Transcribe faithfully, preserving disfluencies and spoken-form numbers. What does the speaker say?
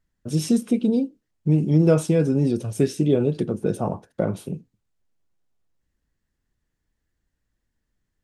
実質的にみ、みんなスムーズにじゅう達成してるよねってことでさん枠使いますね。